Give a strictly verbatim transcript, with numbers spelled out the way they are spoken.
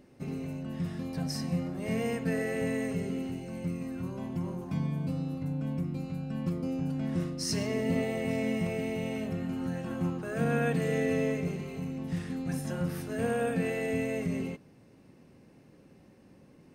Don't see me, babe. Oh. Sing, little birdie, with the flurry.